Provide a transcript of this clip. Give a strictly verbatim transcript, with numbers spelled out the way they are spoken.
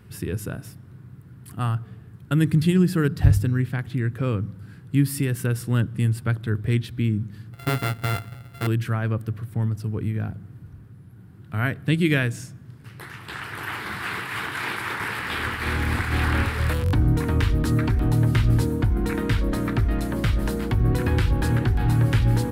C S S. Uh, and then continually sort of test and refactor your code. Use C S S lint, the inspector, page speed, really drive up the performance of what you got. All right, thank you guys.